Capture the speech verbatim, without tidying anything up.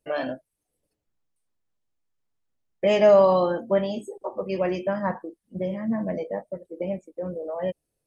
mano. Pero buenísimo, porque igualito, ajá, tú dejas la maleta por decirte en el sitio donde uno vaya.